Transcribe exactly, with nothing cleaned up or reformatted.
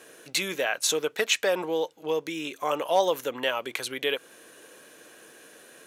do that. So the pitch bend will, will be on all of them now because we did it.